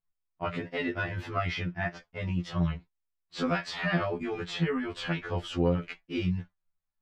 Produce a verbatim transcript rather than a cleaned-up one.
I can edit that information at any time. So that's how your material takeoffs work in